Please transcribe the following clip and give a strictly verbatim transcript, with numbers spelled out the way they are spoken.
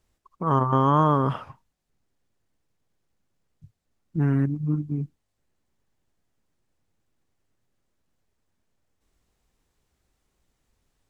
อ๋ออืม